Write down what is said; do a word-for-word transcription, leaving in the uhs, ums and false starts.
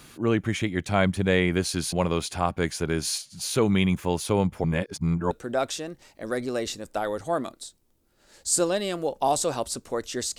Really appreciate your time today. This is one of those topics that is so meaningful, so important. Production and regulation of thyroid hormones. Selenium will also help support your skin.